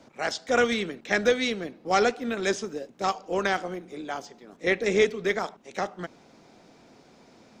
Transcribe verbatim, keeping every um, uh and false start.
රැස් කරවීමෙන් කැඳවීමෙන් වළකින ලෙසද තා ඕනෑකමින් ඉල්ලා සිටිනවා. ඒට හේතු දෙකක්. එකක්